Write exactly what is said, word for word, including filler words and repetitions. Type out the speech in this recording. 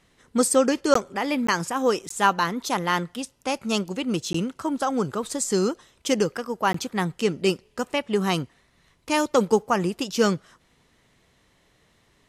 Một số đối tượng đã lên mạng xã hội rao bán tràn lan kit test nhanh covid mười chín không rõ nguồn gốc xuất xứ, chưa được các cơ quan chức năng kiểm định, cấp phép lưu hành. Theo Tổng cục Quản lý Thị trường,